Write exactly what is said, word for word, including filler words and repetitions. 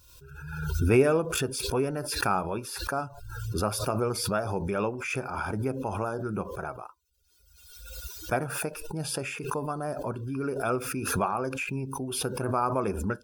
Vyjel před spojenecká vojska, zastavil svého bělouše a hrdě pohlédl doprava. Perfektně sešikované oddíly elfích válečníků se trvávaly v mlčení